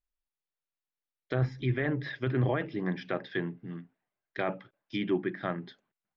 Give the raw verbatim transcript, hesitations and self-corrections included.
Das Event wird in Reutlingen stattfinden, gab Guido bekannt.